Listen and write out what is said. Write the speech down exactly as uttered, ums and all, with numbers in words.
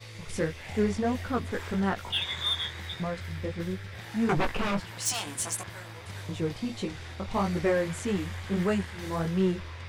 Sir, there is no comfort from that. Marston bitterly. You but cast your sins as the is your teaching upon the barren sea, in waking on me,